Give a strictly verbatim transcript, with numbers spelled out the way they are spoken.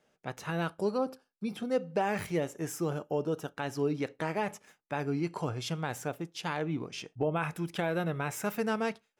و تنقلات میتونه برخی از اصلاح عادات غذایی غلط برای کاهش مصرف چربی باشه. با محدود کردن مصرف نمک